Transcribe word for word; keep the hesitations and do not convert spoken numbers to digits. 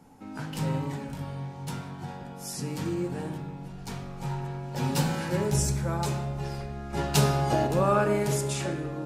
I can't see them and crisscross what is true.